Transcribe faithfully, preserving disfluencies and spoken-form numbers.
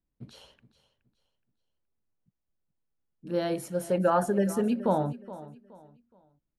Vê aí se você gosta, daí você me conta.